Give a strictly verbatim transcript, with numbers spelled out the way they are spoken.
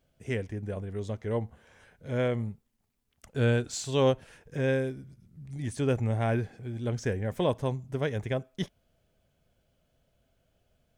hele tiden det han driver og snakker om. Um, uh, så uh, viser jo denne her lanseringen i hvert fall, at han, det var en ting han ikke